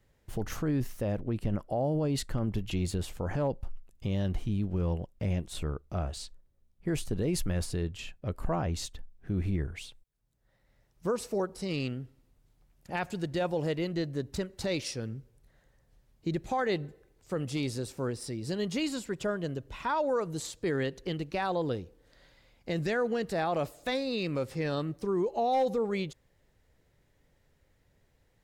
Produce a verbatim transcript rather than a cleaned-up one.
full truth that we can always come to Jesus for help, and He will answer us. Here's today's message, a Christ who hears. Verse fourteen, after the devil had ended the temptation, he departed from Jesus for a season, and Jesus returned in the power of the Spirit into Galilee. And there went out a fame of him through all the region.